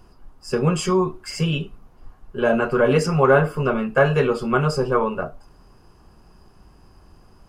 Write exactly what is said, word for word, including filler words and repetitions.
Según Zhu Xi, la naturaleza moral fundamental de los humanos es la bondad.